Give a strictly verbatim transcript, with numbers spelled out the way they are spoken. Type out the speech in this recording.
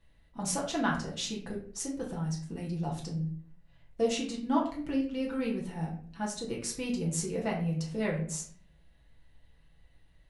On such a matter she could sympathise with Lady Lufton, though she did not completely agree with her as to the expediency of any interference.